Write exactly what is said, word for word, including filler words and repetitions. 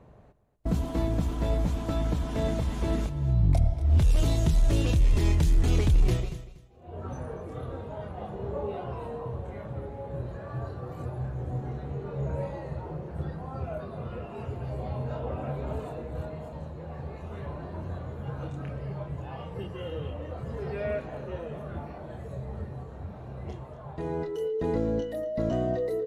谢谢。